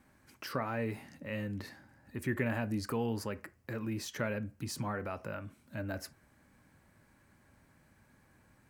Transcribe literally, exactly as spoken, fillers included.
try and if you're going to have these goals, like at least try to be smart about them. And that's